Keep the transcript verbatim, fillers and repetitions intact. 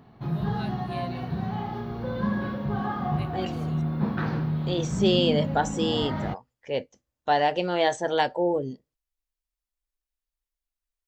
Y, y sí, despacito. Que, ¿para qué me voy a hacer la cool?